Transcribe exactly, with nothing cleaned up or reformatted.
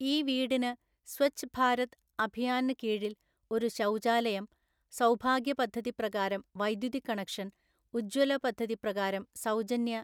ഈ വീടിന് സ്വച്ഛ് ഭാരത് അഭിയാന് കീഴിൽ ഒരു ശൗചാലയം, സൗഭാഗ്യ പദ്ധതി പ്രകാരം വൈദ്യുതി കണക്ഷൻ, ഉജ്ജ്വല പദ്ധതി പ്രകാരം സൗജന്യ